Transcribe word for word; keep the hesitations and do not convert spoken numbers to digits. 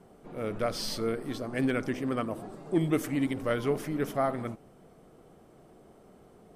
Das ist am Ende natürlich immer dann noch unbefriedigend, weil so viele Fragen dann